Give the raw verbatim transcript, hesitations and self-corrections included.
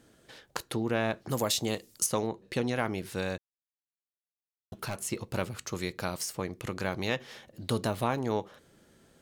które no właśnie są pionierami w edukacji o prawach człowieka w swoim programie, dodawaniu